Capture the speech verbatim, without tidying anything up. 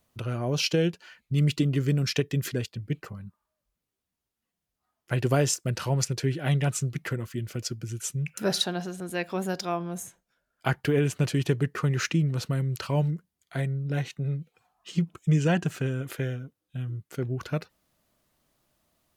herausstellt, nehme ich den Gewinn und stecke den vielleicht in Bitcoin. Weil du weißt, mein Traum ist natürlich, einen ganzen Bitcoin auf jeden Fall zu besitzen. Du weißt schon, dass es ein sehr großer Traum ist. Aktuell ist natürlich der Bitcoin gestiegen, was meinem Traum einen leichten Hieb in die Seite ver, ver, ähm, verbucht hat.